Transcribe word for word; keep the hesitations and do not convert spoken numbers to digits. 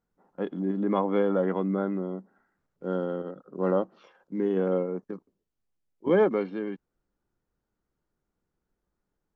Les, les Marvel, Iron Man, euh, euh, voilà. Mais euh, c'est- ouais, bah, j'ai